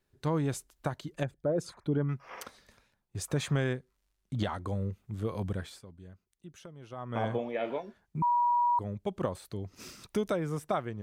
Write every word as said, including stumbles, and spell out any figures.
To jest taki F P S, w którym jesteśmy jagą, wyobraź sobie. I przemierzamy... Babą jagą? Po prostu. Tutaj zostawię nie.